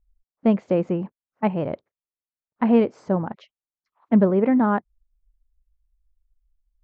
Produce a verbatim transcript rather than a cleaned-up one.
Thanks, Stacy. I hate it. I hate it so much. And believe it or not,